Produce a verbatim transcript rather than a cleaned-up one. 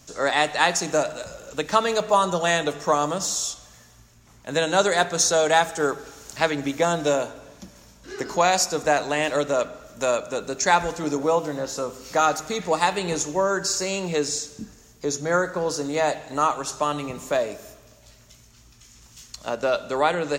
or at actually the, the coming upon the land of promise, and then another episode after having begun the the quest of that land, or the the, the, the travel through the wilderness of God's people, having His word, seeing His His miracles, and yet not responding in faith. Uh, the, the writer of the